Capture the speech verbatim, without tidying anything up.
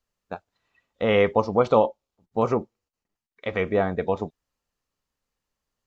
Eh, por supuesto, por su- efectivamente, por su-